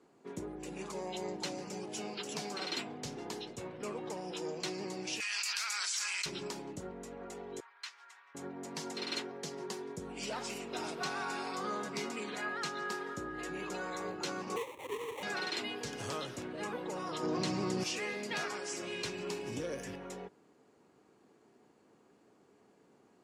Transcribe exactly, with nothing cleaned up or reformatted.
Èmi gangan mo tún tún ra lórúkọ òun ṣe ń dá sí. Ìyá ti bàbá òbí mi lá. Èmi gangan mo lórúkọ òun ṣe ń dá sí.